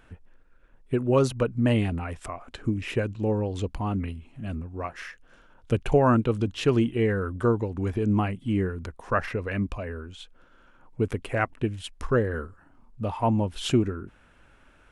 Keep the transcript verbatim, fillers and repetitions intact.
It was but man, I thought, who shed laurels upon me, and the rush. The torrent of the chilly air gurgled within my ear the crush of empires, with the captive's prayer, the hum of suitors,